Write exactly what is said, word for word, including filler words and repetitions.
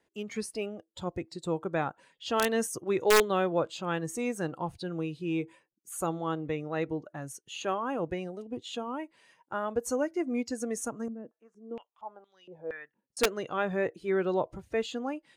interesting topic to talk about. Shyness, we all know what shyness is, and often we hear someone being labelled as shy or being a little bit shy. Um, but selective mutism is something that is not commonly heard. Certainly I hear, hear it a lot professionally,